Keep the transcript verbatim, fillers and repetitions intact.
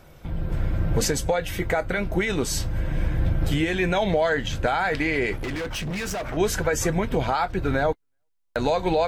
Vocês podem ficar tranquilos que ele não morde, tá? Ele, ele otimiza a busca, vai ser muito rápido, né? Logo, logo